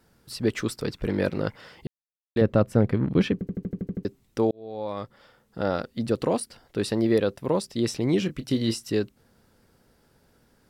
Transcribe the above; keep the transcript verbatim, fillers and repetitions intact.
себя чувствовать примерно. Если эта оценка выше, то э, идет рост, то есть они верят в рост. Если ниже пятидесяти,